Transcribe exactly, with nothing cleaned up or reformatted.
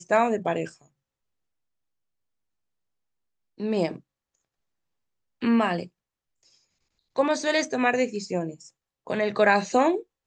estado de pareja. Bien. Vale. ¿Cómo sueles tomar decisiones? ¿Con el corazón